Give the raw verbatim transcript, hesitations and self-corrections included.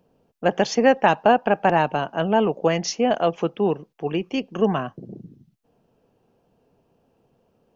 La tercera etapa preparava en l'eloqüència el futur polític romà.